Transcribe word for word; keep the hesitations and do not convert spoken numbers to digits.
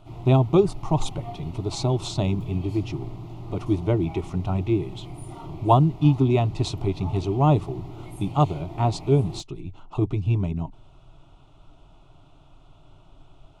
They are both prospecting for the self-same individual, but with very different ideas. One eagerly anticipating his arrival, the other as earnestly hoping he may not